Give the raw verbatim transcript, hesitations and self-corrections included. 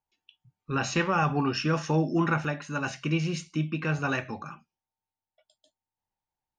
La seva evolució fou un reflex de les crisis típiques de l'època.